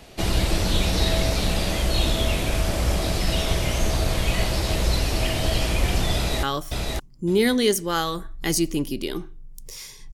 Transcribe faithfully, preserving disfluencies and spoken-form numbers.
Nearly as well as you think you do.